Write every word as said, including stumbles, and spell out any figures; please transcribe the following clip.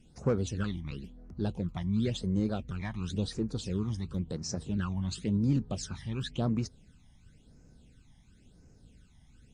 Jueves Daily Mail. La compañía se niega a pagar los doscientos euros de compensación a unos cien mil pasajeros que han visto